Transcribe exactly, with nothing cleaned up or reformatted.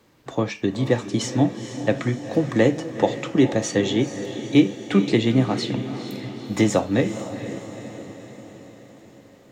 Approche de divertissement la plus complète pour tous les passagers et toutes les générations. Désormais,